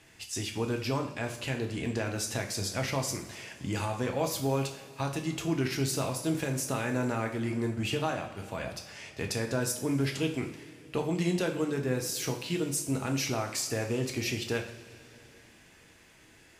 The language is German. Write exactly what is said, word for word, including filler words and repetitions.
wurde John F. Kennedy in Dallas, Texas, erschossen. Lee Harvey Oswald hatte die Todesschüsse aus dem Fenster einer nahegelegenen Bücherei abgefeuert. Der Täter ist unbestritten. Doch um die Hintergründe des schockierendsten Anschlags der Weltgeschichte